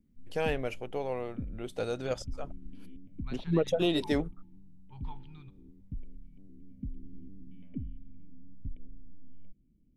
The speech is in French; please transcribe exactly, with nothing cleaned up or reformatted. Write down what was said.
Et match retour dans le, le stade adverse, c'est ça? Match du coup, aller, match aller, il était où? Au Camp Nou.